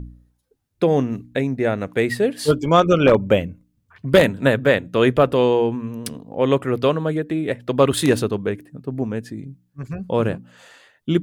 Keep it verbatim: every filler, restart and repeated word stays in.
των Indiana Pacers. Προτιμά τον λέω Ben. Ben, ναι, Ben. Το είπα το ολόκληρο το όνομα γιατί ε, τον παρουσίασα τον παίκτη. Να το πούμε έτσι. Mm-hmm. Ωραία.